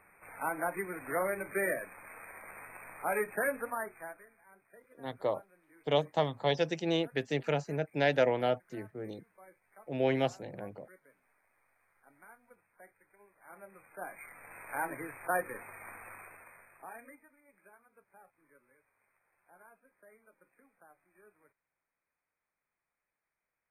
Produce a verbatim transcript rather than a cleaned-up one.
and that he was growing a beard. I returned to my cabin and taken なんかプラ多分会社的に別にプラスになってないだろうなっていうふうに思いますね。なんか。